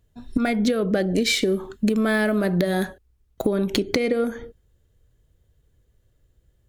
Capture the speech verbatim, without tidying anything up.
ma jo Bagishu gimaro mada kun kitedo